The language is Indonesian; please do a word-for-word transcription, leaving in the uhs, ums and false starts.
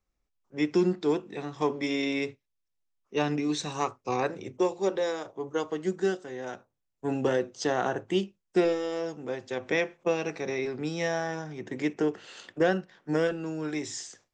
dituntut, yang hobi yang diusahakan itu aku ada beberapa juga kayak membaca artikel, membaca paper, karya ilmiah gitu-gitu dan menulis.